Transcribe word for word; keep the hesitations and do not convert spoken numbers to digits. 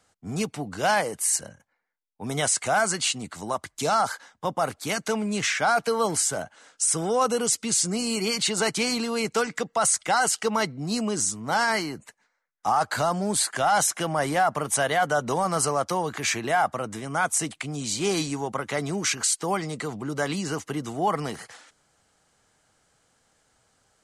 не пугается. У меня сказочник в лаптях по паркетам не шатывался, своды расписные речи затейливые только по сказкам одним и знает. А кому сказка моя про царя Додона золотого кошеля, про двенадцать князей его, про конюшек, стольников, блюдолизов придворных?